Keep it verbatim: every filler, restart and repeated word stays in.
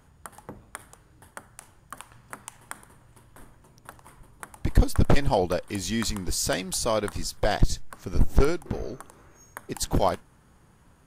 Because the pen holder is using the same side of his bat for the third ball, it's quite